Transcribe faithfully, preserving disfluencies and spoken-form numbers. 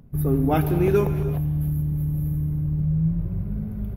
So we watch the needle.